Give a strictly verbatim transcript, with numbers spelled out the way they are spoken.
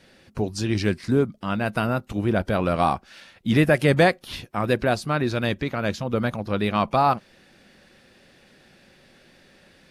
pour diriger le club en attendant de trouver la perle rare. Il est à Québec, en déplacement, les Olympiques en action demain contre les Remparts.